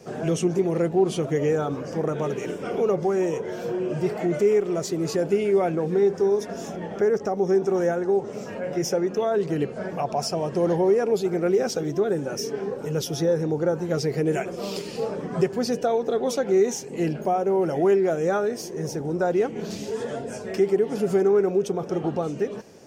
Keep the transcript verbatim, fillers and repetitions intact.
Los últimos recursos que quedan por repartir. Uno puede discutir las iniciativas, los métodos, pero estamos dentro de algo que es habitual, que le ha pasado a todos los gobiernos y que en realidad es habitual en las, en las sociedades democráticas en general. Después está otra cosa que es el paro, la huelga de ADES en secundaria, que creo que es un fenómeno mucho más preocupante.